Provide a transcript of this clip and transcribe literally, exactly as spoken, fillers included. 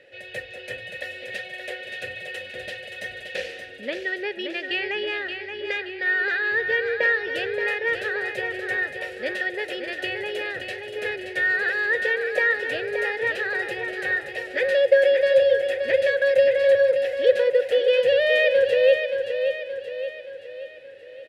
ನನ್ನೊಲವಿನ ಗೆಳೆಯ ನನ್ನ ಗಂಡ ಎಲ್ಲರ ಹಾಗಲ್ಲ ನನ್ನೊಲವಿನ ಗೆಳೆಯ ನನ್ನ ಗಂಡ ಎಲ್ಲರ ಹಾಗಲ್ಲ ನನ್ನೆದುರಿನಲ್ಲಿ ನನ್ನವರಿರಲು ಈ ಬದುಕಿಗೆ ಏನು